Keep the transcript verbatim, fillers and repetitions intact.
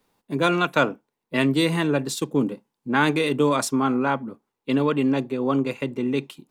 E ngal natal en jeehen ladde sukunde nange e dow asman labɗo ina waɗi nagge wonge hedde lekki